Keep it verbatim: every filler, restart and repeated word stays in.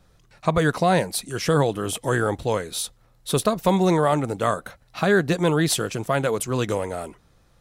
How about your clients, your shareholders, or your employees? So stop fumbling around in the dark. Hire Dittman Research and find out what's really going on.